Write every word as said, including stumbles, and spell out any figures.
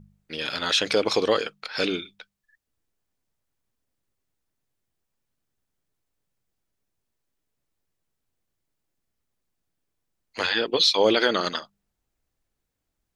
يعني انا عشان كده باخد رايك. هل ما هي بص، هو لا غنى عنها.